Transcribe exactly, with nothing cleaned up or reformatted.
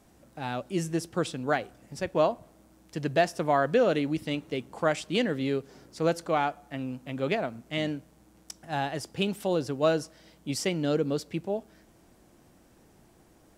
uh, is this person right? It's like, well, to the best of our ability, we think they crushed the interview, so let's go out and, and go get them. And uh, as painful as it was, you say no to most people.